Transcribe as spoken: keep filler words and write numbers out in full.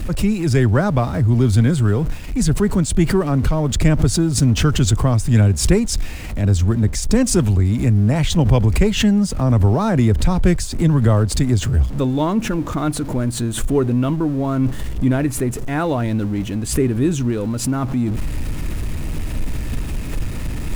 Aki is a rabbi who lives in Israel. He's a frequent speaker on college campuses and churches across the United States and has written extensively in national publications on a variety of topics in regards to Israel. The long-term consequences for the number one United States ally in the region, the state of Israel, must not be